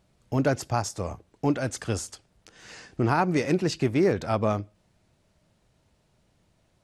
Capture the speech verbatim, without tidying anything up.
und als Pastor und als Christ. Nun haben wir endlich gewählt, aber